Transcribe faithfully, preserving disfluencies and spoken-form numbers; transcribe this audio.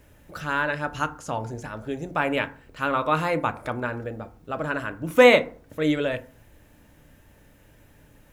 ลูกค้านะครับพัก สองถึงสาม คืนขึ้นไปเนี่ยทางเราก็ให้บัตรกำนันเป็นแบบรับประทานอาหารบุฟเฟ่ฟรีไปเลย